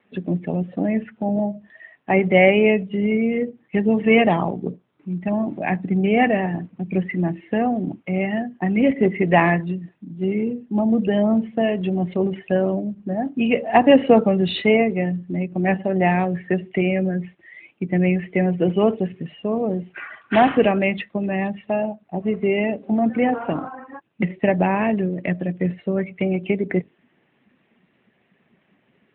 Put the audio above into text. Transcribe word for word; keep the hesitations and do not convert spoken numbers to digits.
de constelações com a ideia de resolver algo. Então, a primeira aproximação é a necessidade de uma mudança, de uma solução, né? E a pessoa, quando chega, né, e começa a olhar os seus temas e também os temas das outras pessoas, naturalmente começa a viver uma ampliação. Esse trabalho é para a pessoa que tem aquele